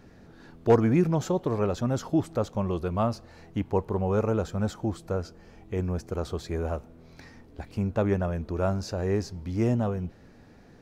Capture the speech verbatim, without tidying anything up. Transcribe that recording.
por vivir nosotros relaciones justas con los demás y por promover relaciones justas en nuestra sociedad. La quinta bienaventuranza es bienaventurado